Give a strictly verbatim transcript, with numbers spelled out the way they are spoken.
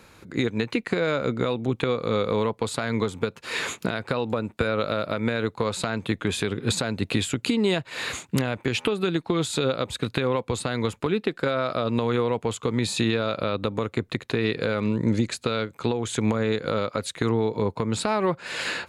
ir ne tik galbūt Europos Sąjungos, bet kalbant per Amerikos santykius ir santykiai su Kinija. Apie šitos dalykus apskritai Europos Sąjungos politika, nauja Europos komisija, dabar kaip tik tai vyksta klausimai atskirų komisarų